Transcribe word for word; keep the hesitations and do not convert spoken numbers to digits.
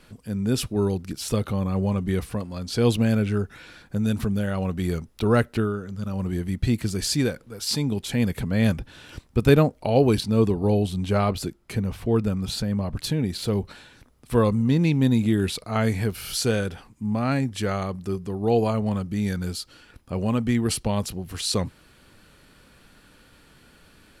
in this world get stuck on, I want to be a frontline sales manager, and then from there I want to be a director, and then I want to be a V P, because they see that, that single chain of command, but they don't always know the roles and jobs that can afford them the same opportunity. So for many, many years, I have said my job, the, the role I want to be in is I want to be responsible for something.